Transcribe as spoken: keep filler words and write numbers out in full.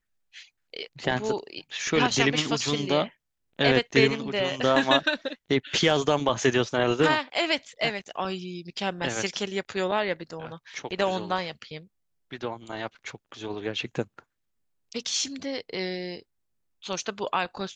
E, Yani t- Bu şöyle haşlanmış dilimin ucunda, fasulye. evet, Evet dilimin benim de. ucunda ama e, piyazdan bahsediyorsun herhalde, değil mi? Ha, evet Heh, evet, ay mükemmel, evet. sirkeli yapıyorlar ya bir de Evet, onu. Bir çok de güzel ondan olur. yapayım. Bir de ondan yap, çok güzel olur gerçekten. Peki şimdi e, sonuçta bu alkol